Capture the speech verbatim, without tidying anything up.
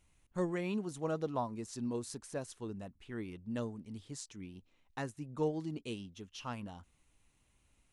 Her reign was one of the longest and most successful in that period known in history as the Golden Age of China.